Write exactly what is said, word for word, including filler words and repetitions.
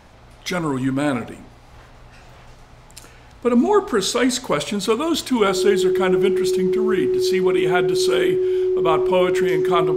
general humanity. But a more precise question, so those two essays are kind of interesting to read, to see what he had to say about poetry and contemplation.